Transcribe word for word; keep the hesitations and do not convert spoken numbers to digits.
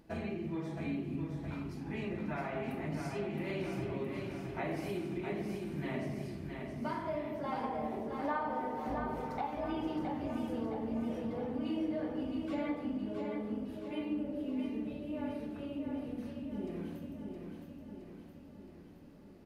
Hij wordt springen, springen daar, hij ziet racing, hij ziet, hij ziet nest, nest. Butterfly, flower, flower, everything, everything, everything. The wind, the wind, candy, candy, spring, spring, spring, spring.